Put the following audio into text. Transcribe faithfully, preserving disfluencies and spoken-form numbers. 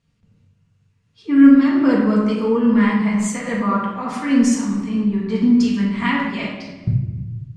He remembered what the old man had said about offering something you didn't even have yet.